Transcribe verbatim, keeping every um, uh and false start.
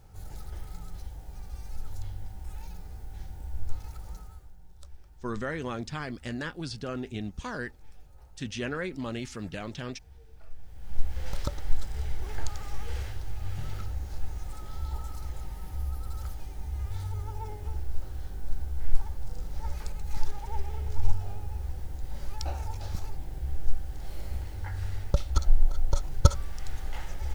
for a very long time, and that was done in part to generate money from downtown.